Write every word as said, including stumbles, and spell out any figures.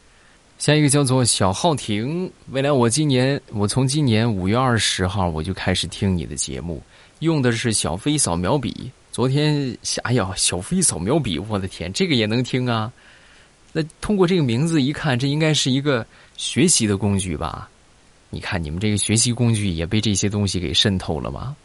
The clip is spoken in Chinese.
下一个叫做小浩婷，未来我今年我从今年五月二十号我就开始听你的节目，用的是小飞扫描笔。昨天哎呀，小飞扫描笔，我的天，这个也能听啊？那通过这个名字一看，这应该是一个学习的工具吧？你看你们这个学习工具也被这些东西给渗透了吗？